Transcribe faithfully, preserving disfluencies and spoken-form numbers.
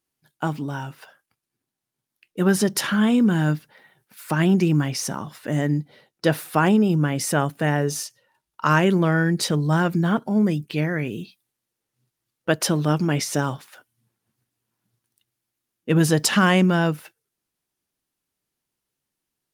of love. It was a time of finding myself and defining myself as I learned to love not only Gary, but to love myself. It was a time of